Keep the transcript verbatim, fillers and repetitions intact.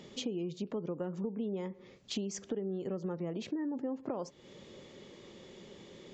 się jeździ po drogach w Lublinie. Ci, z którymi rozmawialiśmy, mówią wprost.